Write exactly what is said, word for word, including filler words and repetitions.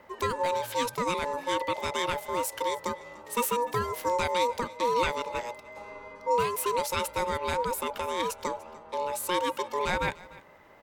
que el manifiesto de la mujer verdadera fue escrito, se sentó un fundamento en la verdad. Nancy nos ha estado hablando acerca de esto en la serie titulada